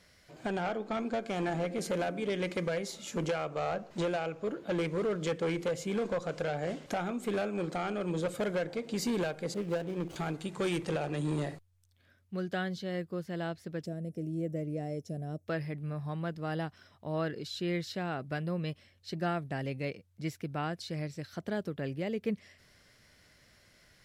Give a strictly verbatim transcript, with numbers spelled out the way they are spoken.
अनहार हुकाम का कहना है कि सैलाबी रेले के बाइस शुजाबाद, जलालपुर, अलीपुर और जतोई तहसीलों को खतरा है। ताहम फिलहाल मुल्तान और मुजफ्फरगढ़ के किसी इलाके से जानी नुकसान की कोई इतला नहीं है। मुल्तान शहर को सैलाब से बचाने के लिए दरियाए चनाब पर हेड मोहम्मद वाला और शेरशाह बंदों में शिगाफ डाले गए, जिसके बाद शहर से खतरा तो टल गया, लेकिन